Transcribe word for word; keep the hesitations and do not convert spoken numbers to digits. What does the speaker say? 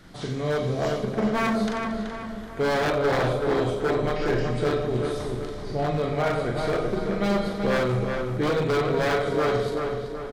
Par atbalstu sporta maksēšanas atpūtas fondam Maisveiks apstiprināts par pilndarba laiku vairs